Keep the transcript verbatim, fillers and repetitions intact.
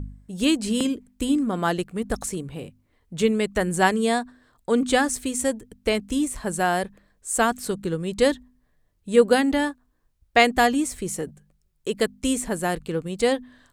ये झील तीन ममालिक में तक़सीम है, जिनमें तंज़ानिया उनचास फ़ीसद तैंतीस हज़ार सात सौ किलोमीटर, युगांडा पैंतालीस फ़ीसद इकत्तीस हज़ार किलोमीटर